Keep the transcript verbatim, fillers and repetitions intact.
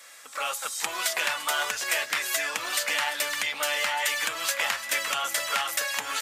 Просто пушка, малышка, безделушка, любимая игрушка. Ты просто, просто пушка.